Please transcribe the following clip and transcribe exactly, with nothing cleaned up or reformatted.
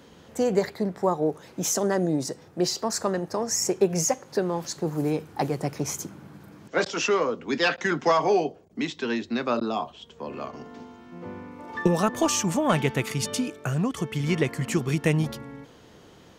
d'Hercule Poirot, il s'en amuse, mais je pense qu'en même temps, c'est exactement ce que voulait Agatha Christie. Rest assured, with Hercule Poirot, mysteries never last for long. On rapproche souvent Agatha Christie à un autre pilier de la culture britannique,